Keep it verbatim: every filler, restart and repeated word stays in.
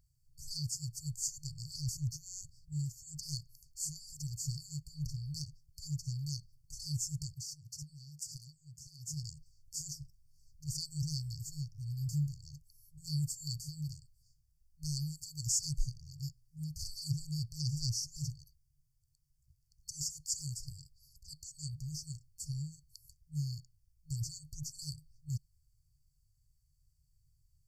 大致最基本的要素之一，与负债是一种权益共同的、共同的会计等式中为财务会计的基础。第三部分哪句我们能听懂了？那一句也听不懂，那因为就给吓跑了的，因为听了以后你也不知道他在说什么。这些教材它根本不是从你本身不知道你